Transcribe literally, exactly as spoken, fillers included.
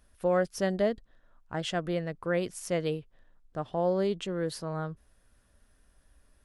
Fourths ended, I shall be in the great city, the holy Jerusalem.